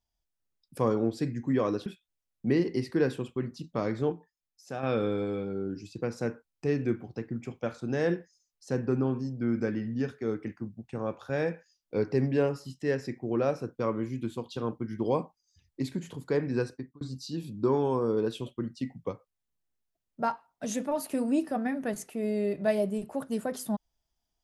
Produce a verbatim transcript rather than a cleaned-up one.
Enfin, on sait que du coup, il y aura de la science, mais est-ce que la science politique, par exemple, ça, euh, je sais pas, ça t'aide pour ta culture personnelle, ça te donne envie de- d'aller lire que- quelques bouquins après, euh, t'aimes bien assister à ces cours-là, ça te permet juste de sortir un peu du droit. Est-ce que tu trouves quand même des aspects positifs dans euh, la science politique ou pas? Bah, je pense que oui quand même parce que bah, il y a des cours des fois qui sont